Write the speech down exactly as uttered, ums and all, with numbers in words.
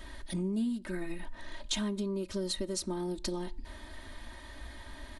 "A Negro," chimed in Nicholas with a smile of delight.